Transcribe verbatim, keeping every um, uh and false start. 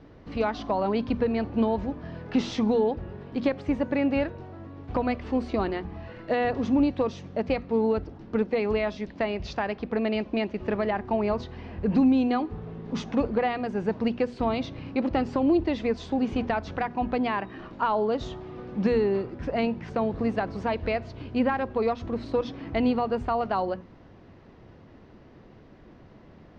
Fio à escola é um equipamento novo que chegou e que é preciso aprender como é que funciona. Uh, os monitores, até pelo privilégio que têm de estar aqui permanentemente e de trabalhar com eles, dominam os programas, as aplicações e, portanto, são muitas vezes solicitados para acompanhar aulas de, em que são utilizados os iPads e dar apoio aos professores a nível da sala de aula.